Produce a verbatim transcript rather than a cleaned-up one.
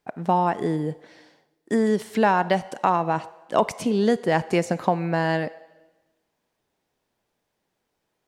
vara i, i flödet av att, och tillit i att det som kommer